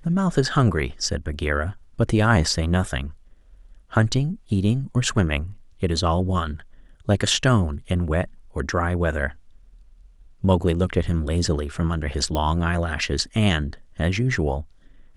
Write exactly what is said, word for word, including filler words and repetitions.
"The mouth is hungry," said Bagheera, "but the eyes say nothing. Hunting, eating, or swimming, it is all one, like a stone in wet or dry weather." Mowgli looked at him lazily from under his long eyelashes and, as usual,